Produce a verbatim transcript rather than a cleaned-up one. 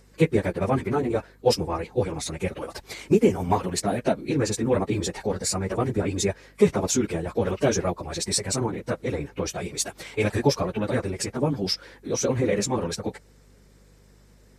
Keppiä käyttävä vanhempi nainen ja Osmovaari ohjelmassanne kertoivat. Miten on mahdollista, että ilmeisesti nuoremmat ihmiset kohdatessaan meitä vanhempia ihmisiä kehtaavat sylkeä ja kohdella täysin raukkamaisesti sekä sanoin että elein toista ihmistä? Eivätkö he koskaan ole tulleet ajatelleeksi, että vanhuus, jos se on heille edes mahdollista kokea?